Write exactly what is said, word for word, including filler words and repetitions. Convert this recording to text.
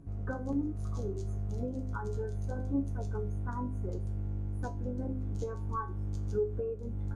Government schools may, under certain circumstances, supplement their funds through parent